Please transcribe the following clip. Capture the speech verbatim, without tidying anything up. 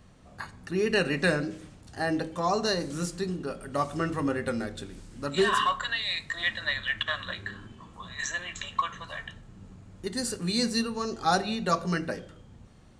create a return and call the existing document from a return actually. That yeah, means how can I create a return? Like, is there any T code for that? It is V A zero one R E document type.